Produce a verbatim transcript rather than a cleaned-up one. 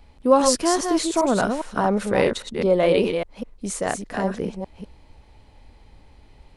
You are scarcely strong enough, I am afraid, dear lady, he said kindly.